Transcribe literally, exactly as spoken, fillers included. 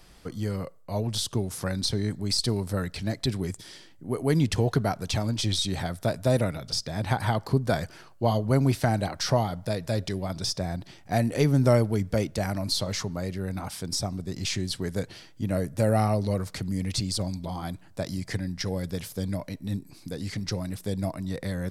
your old school friends who we still are very connected with, when you talk about the challenges you have, they, they don't understand. How, how could they? While when we found our tribe, they, they do understand. And even though we beat down on social media enough and some of the issues with it, you know, there are a lot of communities online that you can enjoy that if they're not in, that you can join if they're not in your area.